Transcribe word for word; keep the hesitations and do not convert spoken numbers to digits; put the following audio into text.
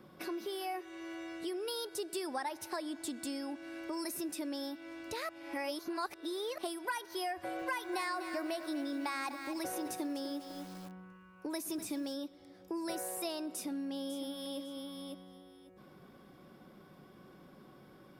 Come here. You need to do what I tell you to do. Listen to me. Dad, hurry, hey, right here, right now. You're making me mad. Listen to me. Listen to me. Listen to me.